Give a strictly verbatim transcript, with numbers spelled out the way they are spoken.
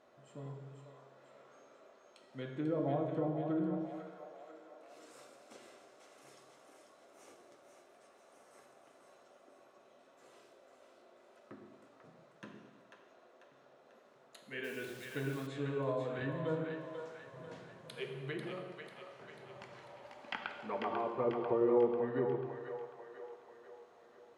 Så men det er meget sjovt i det. Men det er det spil, man sidder og alene med. Ikke vigtigt. Når man har plads at prøve at bygge på.